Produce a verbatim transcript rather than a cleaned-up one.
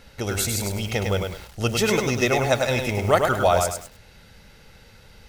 regular season weekend when legitimately they don't have anything record-wise.